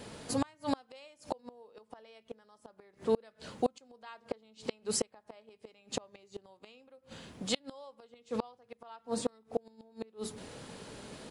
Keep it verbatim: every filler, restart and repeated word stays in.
Mais uma vez, como eu falei aqui na nossa abertura, o último dado que a gente tem do Secafé é referente ao mês de novembro. De novo, a gente volta aqui a falar com o senhor com números